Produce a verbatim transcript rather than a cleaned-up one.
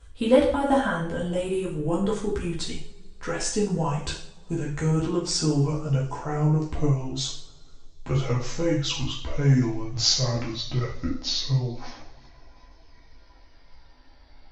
He led by the hand a lady of wonderful beauty, dressed in white, with a girdle of silver and a crown of pearls. But her face was pale and sad as death itself.